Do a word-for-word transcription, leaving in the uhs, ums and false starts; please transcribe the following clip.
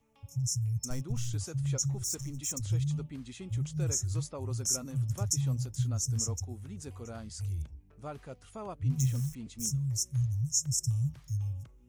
Najdłuższy set w siatkówce pięćdziesiąt sześć do pięćdziesięciu czterech został rozegrany w dwa tysiące trzynastym roku w lidze koreańskiej. Walka trwała pięćdziesiąt pięć minut.